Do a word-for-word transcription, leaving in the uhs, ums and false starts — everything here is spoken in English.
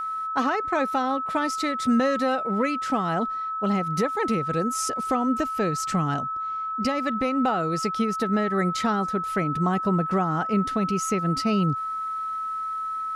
A high-profile Christchurch murder retrial will have different evidence from the first trial. David Benbow is accused of murdering childhood friend Michael McGrath in twenty seventeen.